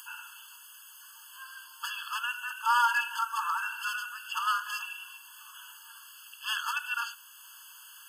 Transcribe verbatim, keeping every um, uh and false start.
गलत